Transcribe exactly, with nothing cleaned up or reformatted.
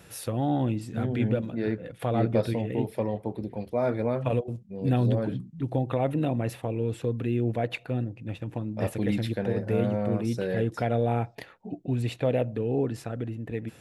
ações, a Bíblia Uhum. E aí, é, e aí falada de outro passou um pouco, jeito. falou um pouco do conclave lá Falou, no não, do, episódio. do conclave não, mas falou sobre o Vaticano, que nós estamos falando A dessa questão de política, né? poder, de Ah, política. Aí o certo. cara lá, o- os historiadores, sabe, eles entrevistam